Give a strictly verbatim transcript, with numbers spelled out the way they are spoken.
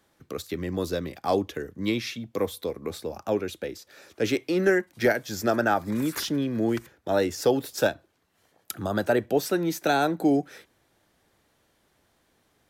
prostě mimo zemi, outer, vnější prostor, doslova, outer space. Takže inner judge znamená vnitřní můj malej soudce. Máme tady poslední stránku,